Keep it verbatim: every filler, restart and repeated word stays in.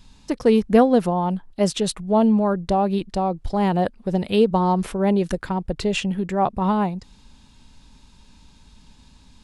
Basically, they'll live on as just one more dog-eat-dog planet with an A-bomb for any of the competition who drop behind.